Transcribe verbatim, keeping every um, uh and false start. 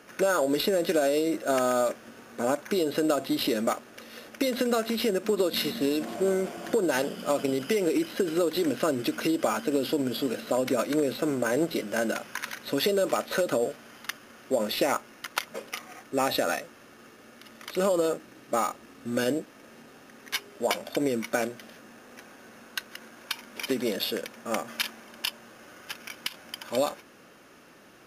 那我们现在就来呃把它变身到机器人吧。变身到机器人的步骤其实嗯不难啊，你变个一次之后，基本上你就可以把这个说明书给烧掉，因为算蛮简单的。首先呢，把车头往下拉下来，之后呢，把门往后面搬，这边也是啊，好了。